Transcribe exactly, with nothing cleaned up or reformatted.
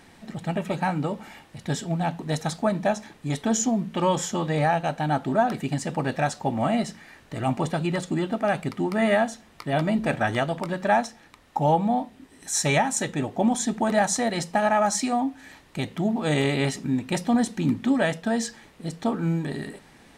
Lo están reflejando. Esto es una de estas cuentas y esto es un trozo de ágata natural. Y fíjense por detrás cómo es. Te lo han puesto aquí descubierto para que tú veas realmente rayado por detrás cómo se hace, pero cómo se puede hacer esta grabación, que tú eh, es, que esto no es pintura, esto es esto eh,